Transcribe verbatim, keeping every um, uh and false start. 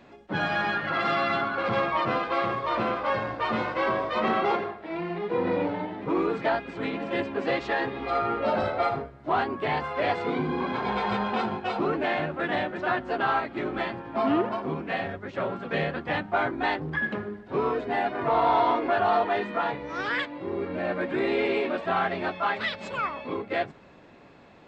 Who's got the sweetest disposition? One guess, guess who? Who never, never starts an argument? Hmm? Who never shows a bit of temperament? Who's never wrong but always right? Who never dream of starting a fight? Who gets